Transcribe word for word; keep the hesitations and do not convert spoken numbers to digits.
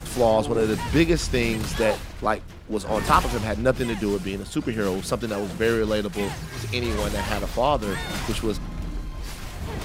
flaws, one of the biggest things that like was on top of him had nothing to do with being a superhero. It was something that was very relatable to anyone that had a father, which was